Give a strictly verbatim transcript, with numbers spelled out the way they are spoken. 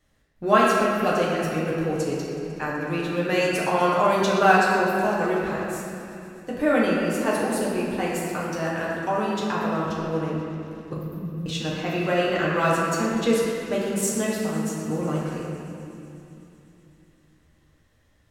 Widespread flooding has been reported, and the region remains on orange alert for further impacts. The Pyrenees has also been placed under an orange avalanche warning, with a combination of heavy rain and rising temperatures making snowstorms more likely.